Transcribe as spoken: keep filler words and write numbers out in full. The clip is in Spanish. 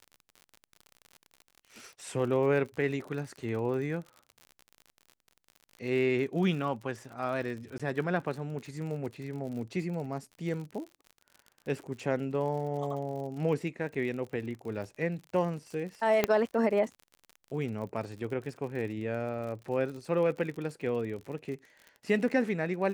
Solo ver películas que odio. Eh, uy, no, pues a ver, es- o sea, yo me la paso muchísimo, muchísimo, muchísimo más tiempo escuchando música que viendo películas. Entonces, A ver, ¿cuál escogerías? uy, no, parce, yo creo que escogería poder solo ver películas que odio, porque siento que al final igual